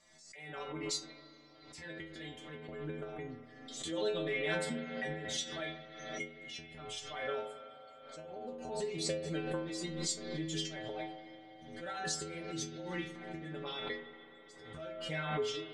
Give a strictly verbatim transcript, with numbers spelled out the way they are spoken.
and I would expect ten, fifteen, twenty point move up in sterling on the announcement, and then straight, it should come straight off. So all the positive sentiment from this interest rate hike, you've got to understand, is already in the market. The vote count was